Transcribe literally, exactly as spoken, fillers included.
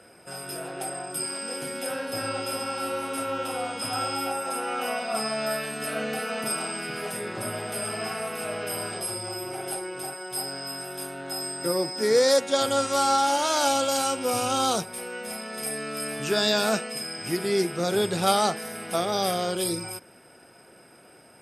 Gopi Janavallabha Jaya Giri Bharadhari